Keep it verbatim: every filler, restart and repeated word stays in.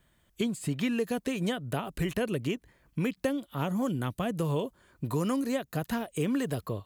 ᱤᱧ ᱥᱤᱜᱤᱞ ᱞᱮᱠᱟᱛᱮ ᱤᱧᱟᱹᱜ ᱫᱟᱜ ᱯᱷᱤᱞᱴᱟᱨ ᱞᱟᱹᱜᱤᱫ ᱢᱤᱫᱴᱟᱝ ᱟᱨᱦᱚᱸ ᱱᱟᱯᱟᱭ ᱫᱚᱦᱚ ᱜᱚᱱᱚᱝ ᱨᱮᱭᱟᱜ ᱠᱟᱛᱷᱟ ᱮᱢ ᱞᱮᱫᱟ ᱠᱚ ᱾